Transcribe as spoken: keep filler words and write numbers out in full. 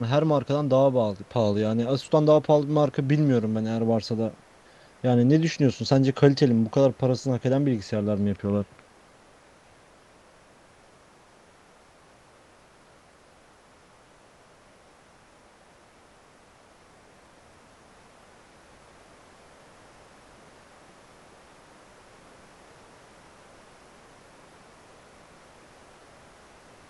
Her markadan daha pahalı, pahalı yani. Asus'tan daha pahalı bir marka bilmiyorum ben, eğer varsa da. Yani ne düşünüyorsun? Sence kaliteli mi? Bu kadar parasını hak eden bilgisayarlar mı yapıyorlar?